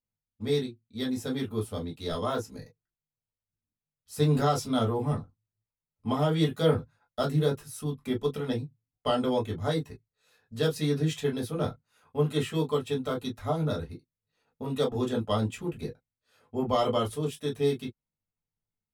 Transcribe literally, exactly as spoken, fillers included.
मेरी यानी समीर गोस्वामी की आवाज में। सिंहासनारोहण। महावीर कर्ण अधिरथ सूत के पुत्र नहीं, पांडवों के भाई थे। जब से युधिष्ठिर ने सुना, उनके शोक और चिंता की थाह न रही। उनका भोजन पान छूट गया। वो बार बार सोचते थे कि